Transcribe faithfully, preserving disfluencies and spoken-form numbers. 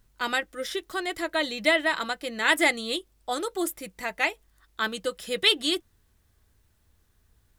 আমার প্রশিক্ষণে থাকা লিডাররা আমাকে না জানিয়েই অনুপস্থিত থাকায় আমি তো ক্ষেপে গিয়ে